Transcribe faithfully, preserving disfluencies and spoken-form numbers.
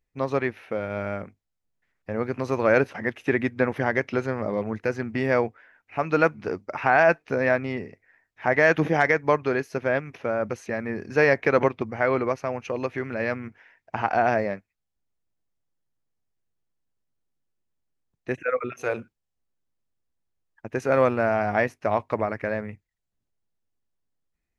نظري في يعني وجهة نظري اتغيرت في حاجات كتيرة جدا، وفي حاجات لازم ابقى ملتزم بيها، والحمد لله بد- حققت يعني حاجات، وفي حاجات برضو لسه فاهم. فبس يعني زيك كده برضو بحاول وبسعى، وان شاء الله في يوم من الايام احققها يعني. تسأل ولا اسأل؟ هتسأل ولا عايز تعقب على كلامي؟